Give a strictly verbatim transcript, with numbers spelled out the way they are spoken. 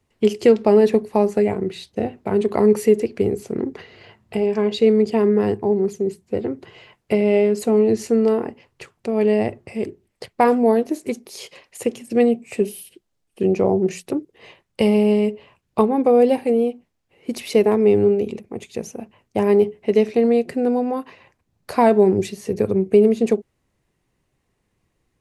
İlk yıl bana çok fazla gelmişti. Ben çok anksiyetik bir insanım. Eee, her şeyin mükemmel olmasını isterim. Eee, sonrasında çok böyle eee, ben bu arada ilk sekiz bin üç yüzüncü olmuştum. Eee, ama böyle hani hiçbir şeyden memnun değildim açıkçası. Yani hedeflerime yakındım ama kaybolmuş hissediyordum. Benim için çok